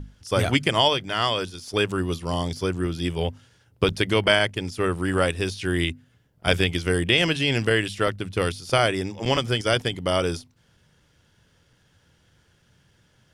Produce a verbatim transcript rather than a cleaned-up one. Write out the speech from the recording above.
It's like yeah. we can all acknowledge that slavery was wrong, slavery was evil, but to go back and sort of rewrite history, I think, is very damaging and very destructive to our society. And one of the things I think about is